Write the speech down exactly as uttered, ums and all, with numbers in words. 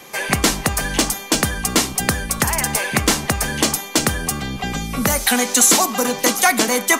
देखने च सोबर ते झगड़े च